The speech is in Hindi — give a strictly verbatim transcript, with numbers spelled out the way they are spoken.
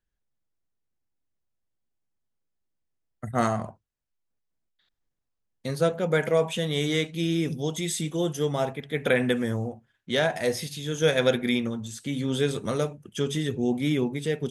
हाँ, इन सब का बेटर ऑप्शन यही है कि वो चीज सीखो जो मार्केट के ट्रेंड में हो, या ऐसी चीजों जो एवरग्रीन हो, जिसकी यूजेस मतलब जो चीज होगी ही होगी चाहे कुछ